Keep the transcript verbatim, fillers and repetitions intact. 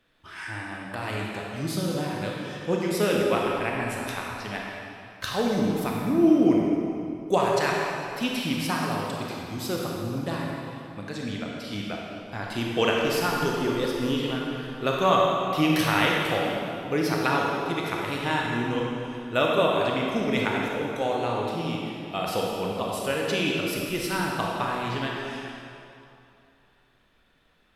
ห่างไกลกับยูเซอร์บ้างนะเพราะยูเซอร์หรือว่าพนักงานสาขาใช่ไหมเขาอยู่ฝั่งนู้นกว่าจะที่ทีมสร้างเราจะไปถึงยูเซอร์ฝั่งนู้นได้มันก็จะมีแบบทีมแบบทีมโปรดักต์ที่สร้างตัว พี โอ เอส นี้ใช่ไหมแล้วก็ทีมขายของบริษัทเราที่ไปขายให้ห้างนู้นแล้วก็อาจจะมีผู้บริหารขององค์กรเราที่ส่งผลต่อ strategy ต่อสิ่งที่สร้างต่อไปใช่ไหม